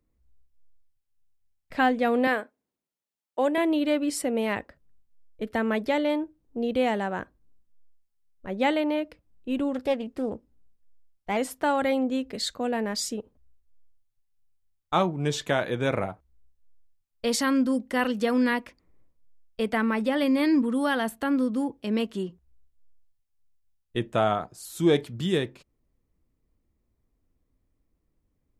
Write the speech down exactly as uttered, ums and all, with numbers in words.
Kal jauna, ona nire bi semeak, eta Maialen nire alaba. Maialenek hiru urte ditu, eta ez da oraindik eskolan hasi. Hau neska ederra. Esan du Karl jaunak, eta Maialenen burua laztandu du emeki. Eta zuek biek?